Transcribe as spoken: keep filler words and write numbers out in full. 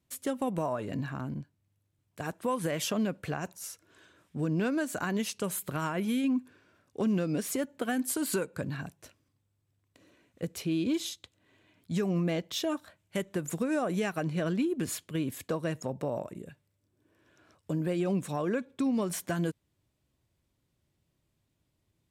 der Verbaien han. Dat war secher ne Platz, wo nëmmes anichters dra ging und nëmmes jet drin zu söcken hat. Et heescht, jung Mätscher hätte früher jaren her Liebesbrief darüber baue. Und wer Jungfrau lügt dumals dann